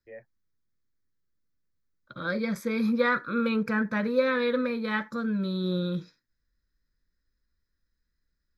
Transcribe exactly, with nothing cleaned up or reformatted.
Bien. Ay, ya sé, ya me encantaría verme ya con mi